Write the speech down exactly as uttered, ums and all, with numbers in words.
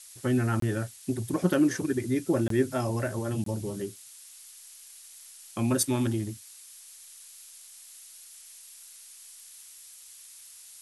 فاينل عامل ده انتوا بتروحوا تعملوا شغل بايديكم ولا بيبقى ورقه وقلم برضه ولا ايه؟ امال اسمه عمل ايه دي؟